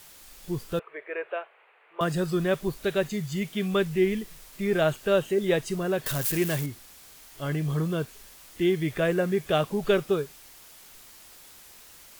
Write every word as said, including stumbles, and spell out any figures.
पुस्तक विक्रेता माझ्या जुन्या पुस्तकाची जी किंमत देईल ती रास्त असेल याची मला खात्री नाही आणि म्हणूनच ते विकायला मी काकू करतोय.